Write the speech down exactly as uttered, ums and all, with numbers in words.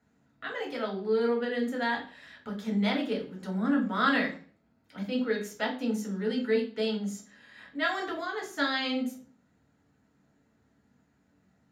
I'm going to get a little bit into that, but Connecticut with DeWanna Bonner, I think we're expecting some really great things. Now, when DeWanna signed,